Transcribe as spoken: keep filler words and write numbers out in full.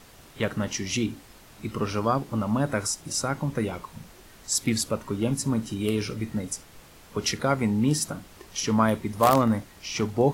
як на чужі, і проживав у наметах з Ісаком та Яковом, співспадкоємцями тієї ж обітниці. Бо чекав він міста, що має підвалини, що Бог